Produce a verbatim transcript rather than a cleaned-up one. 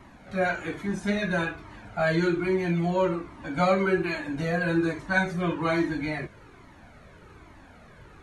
Uh, if you say that uh, you'll bring in more government there and the expense will rise again.